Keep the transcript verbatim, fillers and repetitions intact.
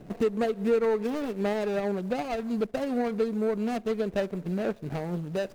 to make good organic matter on a garden, but they want to do more than that. They're going to take them to nursing homes, but that's